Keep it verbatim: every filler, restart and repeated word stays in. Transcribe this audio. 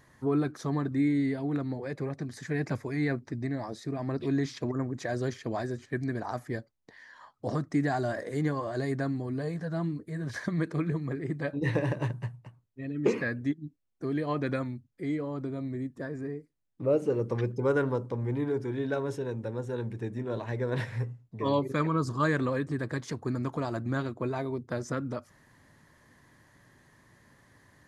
بقول لك سمر دي اول لما وقعت ورحت المستشفى لقيتها فوقيه بتديني العصير وعماله تقول لي اشرب، وانا ما كنتش عايز اشرب وعايزه تشربني بالعافيه. واحط ايدي على عيني والاقي دم، اقول لها ايه ده دم؟ ايه ده دم؟ تقول لي امال ايه ده؟ يعني مش تهديني؟ تقول لي اه ده دم. ايه اه ده دم دي؟ انت عايزه ايه؟ مثلا طب انت بدل ما تطمنيني وتقولي لي لا مثلا انت مثلا بتدين ولا حاجه، ما انا اه جايبين. فاهم، انا صغير لو قالت لي ده كاتشب كنا بناكل على دماغك ولا حاجه كنت هصدق.